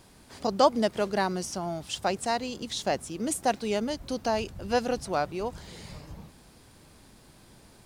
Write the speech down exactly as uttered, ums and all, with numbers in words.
Podobne programy są w Szwajcarii i w Szwecji. My startujemy tutaj we Wrocławiu.